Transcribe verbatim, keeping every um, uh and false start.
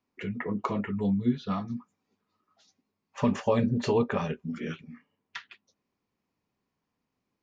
sind und konnte nur mühsam von Freunden zurückgehalten werden.